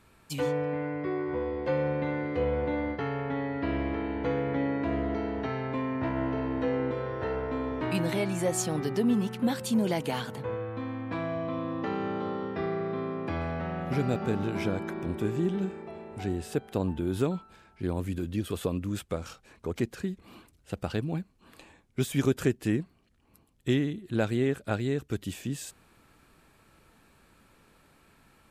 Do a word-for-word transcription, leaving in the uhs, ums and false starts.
Une réalisation de Dominique Martineau-Lagarde. Je m'appelle Jacques Ponteville, j'ai soixante-douze ans, j'ai envie de dire soixante-douze par coquetterie, ça paraît moins. Je suis retraité et l'arrière-arrière-petit-fils